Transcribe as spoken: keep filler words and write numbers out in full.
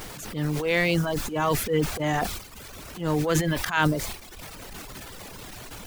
and wearing like the outfit that, you know, was in the comics.